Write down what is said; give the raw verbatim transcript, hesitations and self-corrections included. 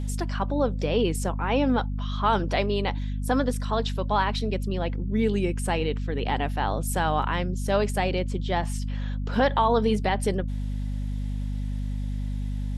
a couple of days. So I am pumped. I mean, some of this college football action gets me like really excited for the N F L. So I'm so excited to just put all of these bets into